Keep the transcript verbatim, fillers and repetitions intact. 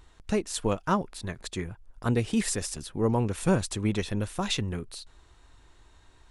Plates were out next year, and the Heath sisters were among the first to read it in the fashion notes.